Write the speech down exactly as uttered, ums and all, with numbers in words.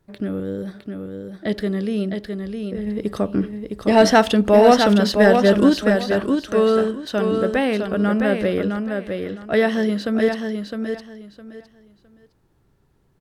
noget, noget adrenalin, adrenalin øh, i, kroppen. Øh, i kroppen. Jeg har også haft en borger, som har svært ved at udtrykke sig, både sådan verbalt og nonverbalt, og jeg havde hende så med, jeg havde hende så med.